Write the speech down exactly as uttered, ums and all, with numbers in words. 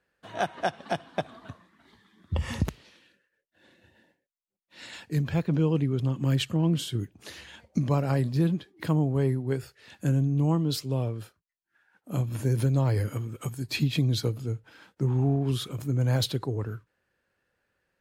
Impeccability was not my strong suit, but I did come away with an enormous love of the Vinaya, of, of the teachings, of the, the rules of the monastic order.